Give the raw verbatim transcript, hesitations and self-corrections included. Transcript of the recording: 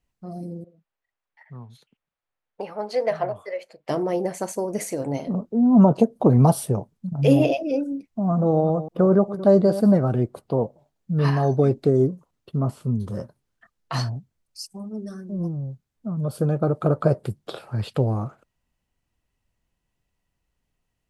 うん、うん。日本人で話せる人ってあんまいなさそうですよね。うん、まあ結構いますよ。あえの、え、あの、協力隊でセネガル行くとみんな覚えてきますんで、あ、はい。そうなんだ。うん。あの、セネガルから帰ってきた人は